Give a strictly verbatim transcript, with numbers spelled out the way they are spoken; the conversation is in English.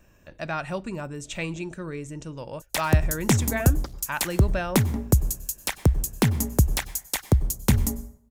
about helping others changing careers into law via her Instagram, at LegalBelle,